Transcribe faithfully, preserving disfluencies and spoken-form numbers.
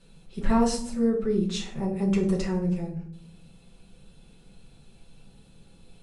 He passed through a breach and entered the town again.